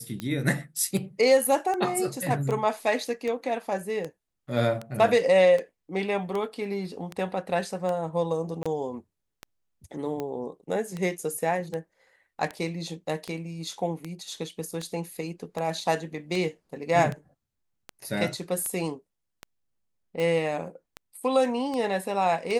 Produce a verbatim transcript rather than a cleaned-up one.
nesse dia, né? Sim, mais ou Exatamente, sabe? Para menos. uma festa que eu quero fazer. É, Sabe, é. é, me lembrou que ele, um tempo atrás estava rolando no, no, nas redes sociais, né? Aqueles, aqueles convites que as pessoas têm feito para chá de bebê, tá Hum, ligado? Que é certo. tipo assim, é, fulaninha, né? Sei lá,